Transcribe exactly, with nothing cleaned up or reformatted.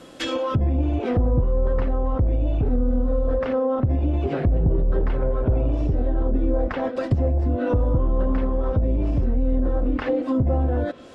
But take too long.